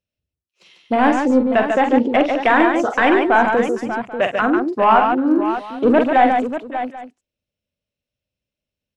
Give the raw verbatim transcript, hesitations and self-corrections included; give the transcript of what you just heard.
Ja, es ist tatsächlich echt gar nicht so einfach, das zu beantworten. Ich würde vielleicht